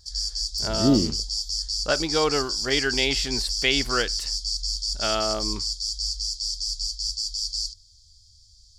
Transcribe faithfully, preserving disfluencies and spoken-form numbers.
Um, let me go to Raider Nation's favorite. Um,